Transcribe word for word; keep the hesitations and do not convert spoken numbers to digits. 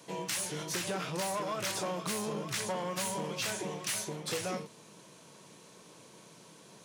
ز گهواره تا گوش بانو کردی تو لب